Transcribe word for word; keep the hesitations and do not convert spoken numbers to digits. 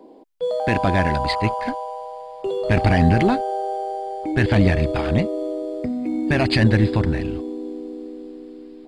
Per pagare la bistecca? Per prenderla? Per tagliare il pane? Per accendere il fornello.